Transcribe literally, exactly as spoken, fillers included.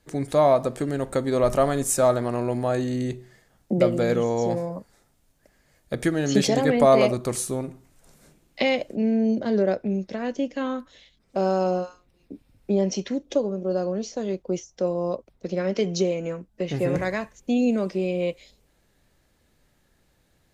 puntata, più o meno ho capito la trama iniziale, ma non l'ho mai davvero... Bellissimo. E più o meno invece di che parla, Sinceramente, dottor Stone? è, mh, allora, in pratica, eh, innanzitutto come protagonista c'è questo praticamente genio, perché è un Mhm. ragazzino che